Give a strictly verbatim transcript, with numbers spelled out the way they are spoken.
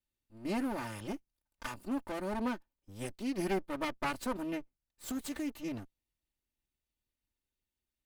मेरो आयाले आफ्नो करहरुमा यति धेरै प्रभाव पार्छ भन्ने सोचेकै थिएन।